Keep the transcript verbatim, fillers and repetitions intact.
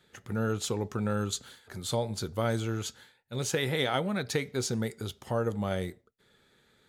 entrepreneurs, solopreneurs, consultants, advisors, and let's say, hey, I want to take this and make this part of my